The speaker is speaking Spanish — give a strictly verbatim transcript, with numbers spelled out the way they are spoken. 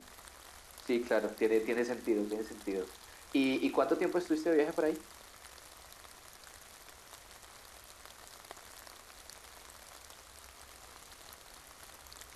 Sí, claro, tiene, tiene sentido, tiene sentido. ¿Y, y cuánto tiempo estuviste de viaje por ahí?